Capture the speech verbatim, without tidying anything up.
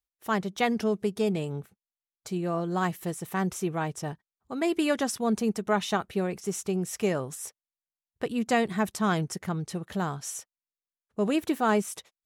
find a gentle beginning to your life as a fantasy writer, or maybe you're just wanting to brush up your existing skills, but you don't have time to come to a class. Well, we've devised